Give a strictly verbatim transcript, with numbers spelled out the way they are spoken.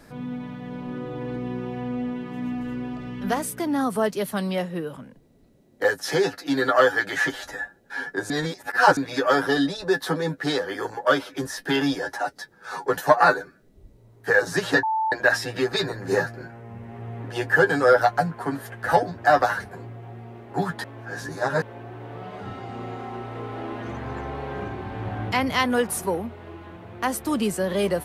Was genau wollt ihr von mir hören? Erzählt ihnen eure Geschichte. Sie wissen, wie eure Liebe zum Imperium euch inspiriert hat. Und vor allem, versichert, dass sie gewinnen werden. Wir können eure Ankunft kaum erwarten. Gut, sehr. N R null zwei, hast du diese Rede